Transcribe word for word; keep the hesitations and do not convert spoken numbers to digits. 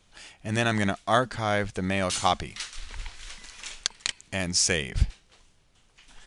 And then I'm going to archive the mail copy and save.